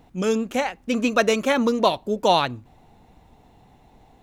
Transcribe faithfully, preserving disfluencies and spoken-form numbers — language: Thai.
มึงแค่จริงๆประเด็นแค่มึงบอกกูก่อน